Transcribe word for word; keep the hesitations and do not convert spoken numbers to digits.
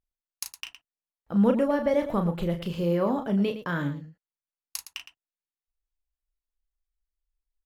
Mũndũ wa mbere kwamũkĩra kĩheo nĩ Anne.